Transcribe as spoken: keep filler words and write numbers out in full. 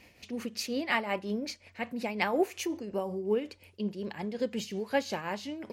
Stufe zehn allerdings hat mich ein Aufzug überholt, in dem andere Besucher saßen